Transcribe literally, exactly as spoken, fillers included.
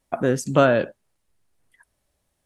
this, but